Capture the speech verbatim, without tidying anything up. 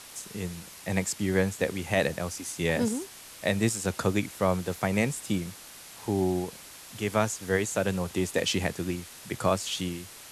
in an experience that we had at L C C S. Mm-hmm. And this is a colleague from the finance team who gave us very sudden notice that she had to leave because she